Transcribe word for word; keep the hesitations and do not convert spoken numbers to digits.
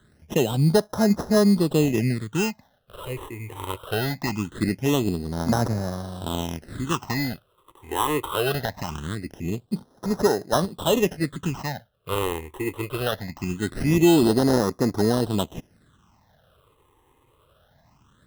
완벽한 체온 조절 램으로도 할 수 있는 게 거울대도 귀를 펴려주는구나. 맞아요. 아, 진짜 거의 왕 가오리 같지 않아요, 느낌이? 그렇죠. 왕 가오리 같은 게 붙어있어. 어, 되게 본토 같은 느낌이고, 귀로 예전에 어떤 동화에서 막